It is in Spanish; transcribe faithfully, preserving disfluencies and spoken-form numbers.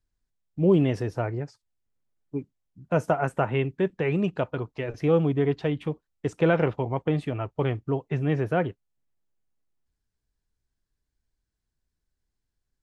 muy necesarias. Uy, Hasta, hasta gente técnica, pero que ha sido de muy derecha, ha dicho, es que la reforma pensional, por ejemplo, es necesaria.